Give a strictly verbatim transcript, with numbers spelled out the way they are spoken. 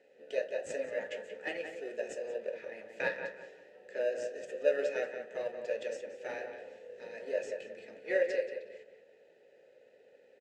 get that same reaction from any food that's a little bit high in fat. Because if the liver's having a problem digesting fat, uh, yes, it can become irritated.